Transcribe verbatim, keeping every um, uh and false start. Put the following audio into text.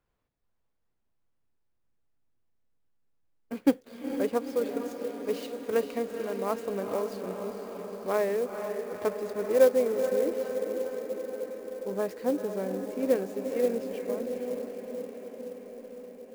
Weil ich habe so, ich find's, ich, vielleicht kann ich es in meinem Mastermind rausfinden, weil ich glaube, dieses Madeira-Ding ist es nicht. Wobei es könnte sein. Sizilien, ist Sizilien nicht so spannend?